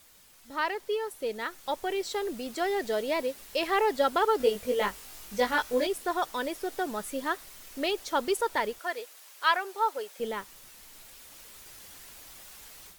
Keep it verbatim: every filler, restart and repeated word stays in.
ଭାରତୀୟ ସେନା ଅପରେସନ୍ ବିଜୟ ଜରିଆରେ ଏହାର ଜବାବ ଦେଇଥିଲା, ଯାହା ଉଣେଇଶଶହ ଅନେଶ୍ୱତ ମସିହା ମେ ଛବିଶ ତାରିଖରେ ଆରମ୍ଭ ହୋଇଥିଲା ।